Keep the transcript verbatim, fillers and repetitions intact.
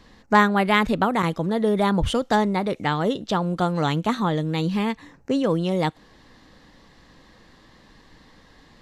Và ngoài ra thì báo đài cũng đã đưa ra một số tên đã được đổi trong cơn loạn cá hồi lần này ha. Ví dụ như là